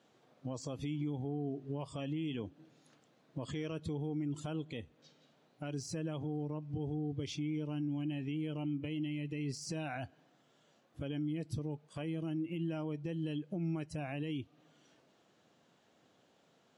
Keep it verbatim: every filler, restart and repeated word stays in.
وصفيه وخليله وخيرته من خلقه، أرسله ربه بشيرا ونذيرا بين يدي الساعة، فلم يترك خيرا إلا ودل الأمة عليه،